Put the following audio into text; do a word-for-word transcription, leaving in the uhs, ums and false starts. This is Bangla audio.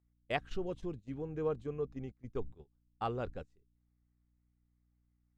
একশো বছর জীবন দেওয়ার জন্য তিনি কৃতজ্ঞ আল্লাহর কাছে।